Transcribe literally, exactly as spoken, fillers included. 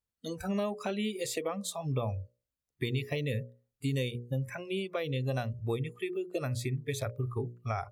नोंथांनाव खालि एसेबां सम दं, बेनिखायनो दिनै नोंथांनि बायनो गोनां बयनिख्रुइबो गोनांसिन बेसादफोरखौ ला।